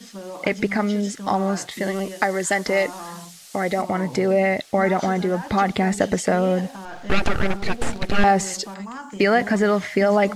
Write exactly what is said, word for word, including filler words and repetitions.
it becomes almost feeling like I resent it, or I don't want to do it, or I don't want to do a podcast episode. Just feel it, because it'll feel like